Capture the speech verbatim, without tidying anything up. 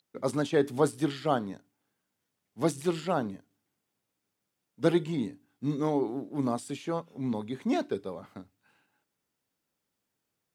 означает воздержание. Воздержание. Дорогие, но у нас еще у многих нет этого.